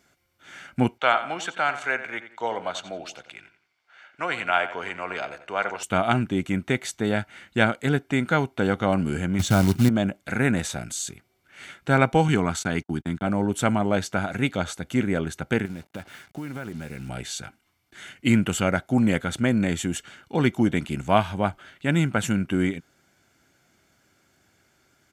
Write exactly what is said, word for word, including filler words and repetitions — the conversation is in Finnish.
Mutta muistetaan Fredrik kolmas muustakin. Noihin aikoihin oli alettu arvostaa antiikin tekstejä ja elettiin kautta, joka on myöhemmin saanut nimen renessanssi. Täällä Pohjolassa ei kuitenkaan ollut samanlaista rikasta kirjallista perinnettä kuin Välimeren maissa. Into saada kunniakas menneisyys oli kuitenkin vahva ja niinpä syntyi